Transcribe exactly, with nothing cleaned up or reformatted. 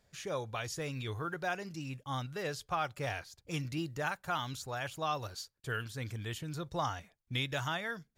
show by saying you heard about Indeed on this podcast. Indeed.com slash lawless. Terms and conditions apply. Need to hire?